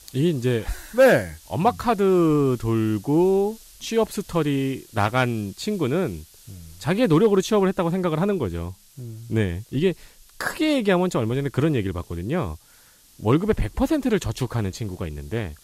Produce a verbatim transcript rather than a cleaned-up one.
이게 이제 네. 엄마 카드 돌고 취업 스터디 나간 친구는 음. 자기의 노력으로 취업을 했다고 생각을 하는 거죠. 음. 네, 이게 크게 얘기하면 저 얼마 전에 그런 얘기를 봤거든요. 월급의 백 퍼센트를 저축하는 친구가 있는데